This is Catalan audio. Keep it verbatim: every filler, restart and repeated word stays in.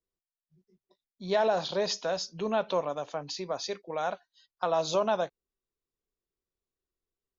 Hi ha les restes d'una torre defensiva circular a la zona d'accés.